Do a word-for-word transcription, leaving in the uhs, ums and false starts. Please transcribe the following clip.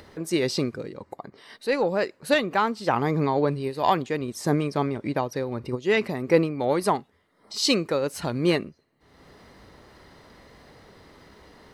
跟自己的性格有关。所以我会，所以你刚刚讲那个很好的问题说，哦，你觉得你生命中没有遇到这个问题，我觉得可能跟你某一种性格层面